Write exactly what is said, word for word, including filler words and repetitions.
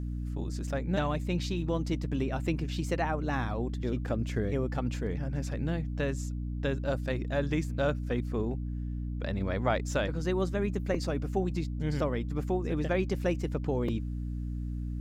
falls. It's like, no. no, I think she wanted to believe. I think if she said it out loud, it would come true. It would come true. And it's like, no, there's there's a faith, at least a faithful. But anyway, right. So because it was very deflated. Sorry, before we do, mm-hmm. sorry, before it was very deflated for poor Eve.